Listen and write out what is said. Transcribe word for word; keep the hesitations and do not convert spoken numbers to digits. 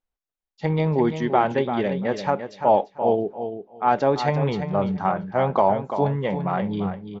菁英會主辦的二零一七博鰲亞洲青年論壇香港歡迎晚宴